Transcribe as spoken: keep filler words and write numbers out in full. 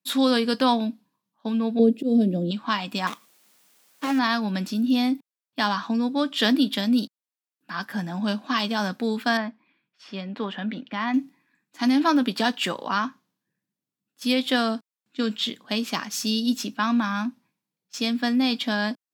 戳了一个洞，红萝卜就很容易坏掉。看来我们今天要把红萝卜整理整理，把可能会坏掉的部分先做成饼干，才能放得比较久啊。接着就指挥小溪一起帮忙，先分类成